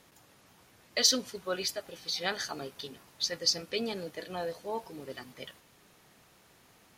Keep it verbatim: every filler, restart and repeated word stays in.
Es un futbolista profesional jamaiquino, se desempeña en el terreno de juego como delantero.